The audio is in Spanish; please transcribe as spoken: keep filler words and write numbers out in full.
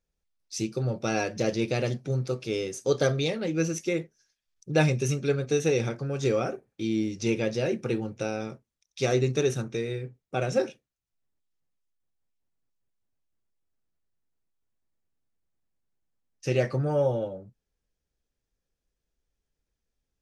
Sí, como para ya llegar al punto que es. O también hay veces que la gente simplemente se deja como llevar y llega allá y pregunta qué hay de interesante para hacer. Sería como,